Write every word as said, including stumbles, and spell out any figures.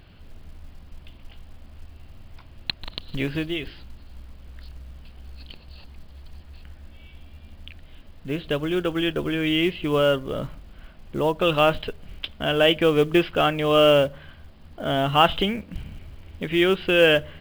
You see this. This w w w is your uh, local host, uh, like your web disk on your uh, hosting. If you use uh,